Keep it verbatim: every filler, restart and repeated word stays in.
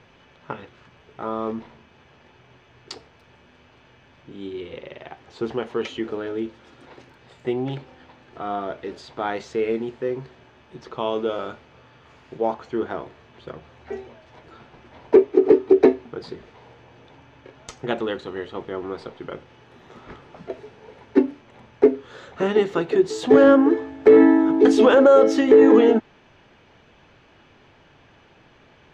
Hi. Um, yeah, so this is my first ukulele thingy. Uh, it's by Say Anything. It's called uh, Walk Through Hell. So, let's see. I got the lyrics over here, so hopefully I won't mess up too bad. And if I could swim, I'd swim out to you in